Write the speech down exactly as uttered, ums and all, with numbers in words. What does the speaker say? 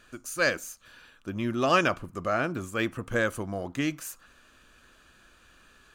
success. The new lineup of the band, as they prepare for more gigs,